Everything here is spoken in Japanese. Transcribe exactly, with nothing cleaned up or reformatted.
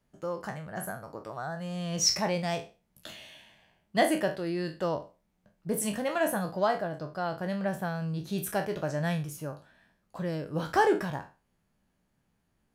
と金村さんのことはね叱れない。なぜかというと、別に金村さんが怖いからとか金村さんに気使ってとかじゃないんですよ。これ分かるから。